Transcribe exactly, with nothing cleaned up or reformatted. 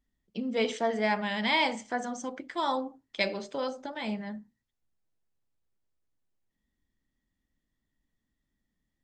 Em vez de fazer a maionese, fazer um salpicão, que é gostoso também, né?